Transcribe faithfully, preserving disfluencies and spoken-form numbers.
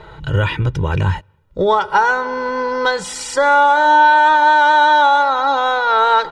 रहमत वाला है।